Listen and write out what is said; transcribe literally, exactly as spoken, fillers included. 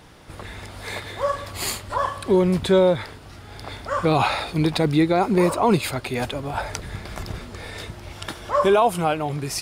Und äh, ja, so ein Liter Biergarten wäre jetzt auch nicht verkehrt, aber wir laufen halt noch ein bisschen.